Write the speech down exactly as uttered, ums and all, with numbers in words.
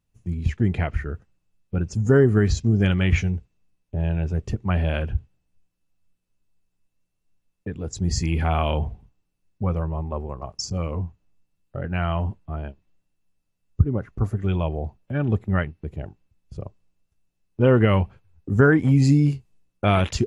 the screen capture, but it's very, very smooth animation. And as I tip my head, it lets me see how whether I'm on level or not. So right now I am pretty much perfectly level and looking right into the camera. So there we go. Very easy uh, to